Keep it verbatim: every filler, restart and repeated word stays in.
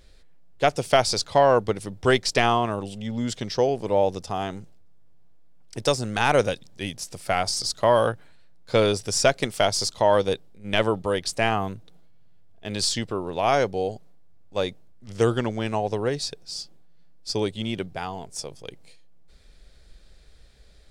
got the fastest car, but if it breaks down or you lose control of it all the time, it doesn't matter that it's the fastest car, because the second fastest car that never breaks down and is super reliable, like, they're going to win all the races. So, like, you need a balance of, like,